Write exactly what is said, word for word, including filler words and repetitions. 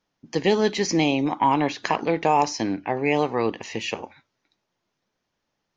The village's name honors Cutler Dawson, a railroad official.